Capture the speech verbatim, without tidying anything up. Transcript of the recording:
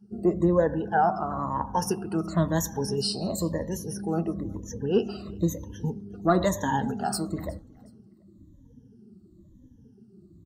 They, they will be uh, uh, occipital transverse position, so that this is going to be this way, this widest diameter. So take it.